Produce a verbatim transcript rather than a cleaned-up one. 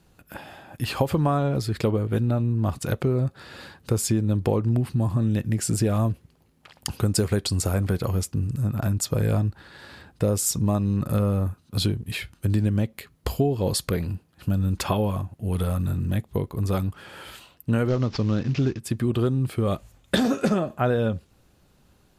ich hoffe mal, also ich glaube, wenn, dann macht's Apple, dass sie einen bold Move machen nächstes Jahr. Könnte es ja vielleicht schon sein, vielleicht auch erst in, in ein, zwei Jahren, dass man, äh, also ich, wenn die eine Mac Pro rausbringen, ich meine einen Tower oder einen MacBook und sagen, na, wir haben jetzt so eine Intel-C P U drin für alle